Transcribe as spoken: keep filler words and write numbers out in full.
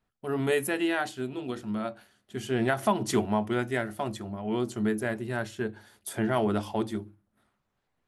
我准备在地下室弄个什么，就是人家放酒嘛，不是在地下室放酒嘛，我又准备在地下室存上我的好酒。